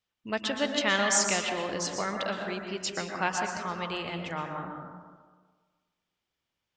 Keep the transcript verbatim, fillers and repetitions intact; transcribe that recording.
Much of the channel's schedule is formed of repeats from classic comedy and drama.